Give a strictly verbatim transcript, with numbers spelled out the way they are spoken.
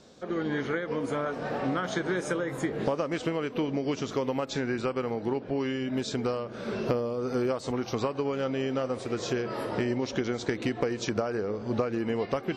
Zadovoljni žrebom za naše dve selekcije. Pa da, mi smo imali tu mogućnost kao domaćini da izaberemo grupu i mislim da uh, ja sam lično zadovoljan i nadam se da će i muška i ženska ekipa ići dalje u dalji nivo takmičenja.